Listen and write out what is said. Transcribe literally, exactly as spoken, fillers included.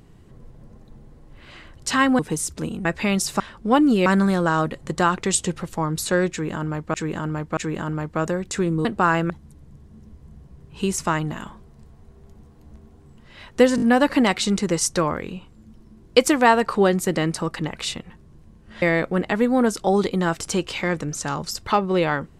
Time went with his spleen. My parents one year finally allowed the doctors to perform surgery on my brother on my brother on my brother to remove it by my... He's fine now. There's another connection to this story. It's a rather coincidental connection. When everyone was old enough to take care of themselves, probably our